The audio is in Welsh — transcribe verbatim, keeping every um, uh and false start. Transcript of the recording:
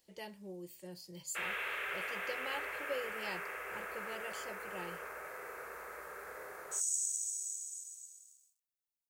gyda nhw wythnos nesaf. Felly dyma'r cyfeiriad ar gyfer y llyfrau.